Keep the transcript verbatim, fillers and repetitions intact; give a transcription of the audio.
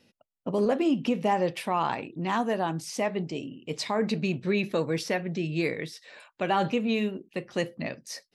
Well, let me give that a try. Now that I'm seventy, it's hard to be brief over seventy years, but I'll give you the Cliff Notes.